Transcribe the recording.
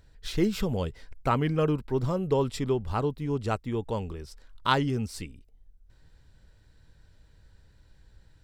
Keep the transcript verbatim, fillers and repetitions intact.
সেই সময় তামিলনাড়ুর প্রধান দল ছিল ভারতীয় জাতীয় কংগ্রেস, আই এন সি।